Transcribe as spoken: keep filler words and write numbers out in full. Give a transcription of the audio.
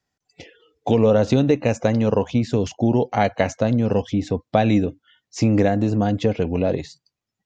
Coloración de castaño rojizo oscuro a castaño rojizo pálido, sin grandes manchas regulares.